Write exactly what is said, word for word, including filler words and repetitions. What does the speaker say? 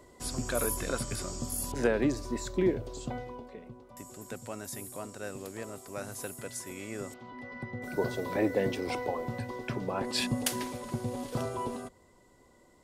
Son carreteras que son. There is this clearance. Okay. Si tú te pones en contra del gobierno, tú vas a ser perseguido. It was a very dangerous point. Too much.